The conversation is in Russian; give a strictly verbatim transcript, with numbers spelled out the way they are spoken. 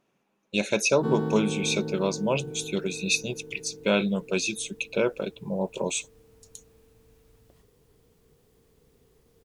Я хотел бы, пользуясь этой возможностью, разъяснить принципиальную позицию Китая по этому вопросу.